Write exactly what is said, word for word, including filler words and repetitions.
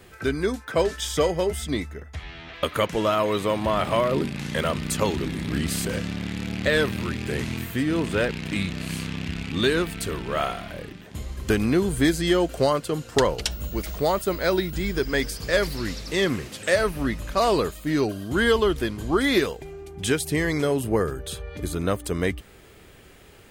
The new Coach Soho sneaker. A couple hours on my Harley, and I'm totally reset. Everything feels at peace. Live to ride. The new Vizio Quantum Pro with Quantum L E D that makes every image, every color feel realer than real. Just hearing those words is enough to make